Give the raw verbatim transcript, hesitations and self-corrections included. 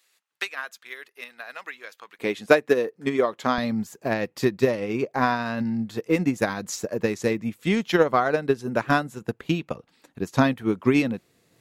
big ads appeared in a number of U S publications, like the New York Times uh, today. And in these ads, they say the future of Ireland is in the hands of the people. It is time to agree on a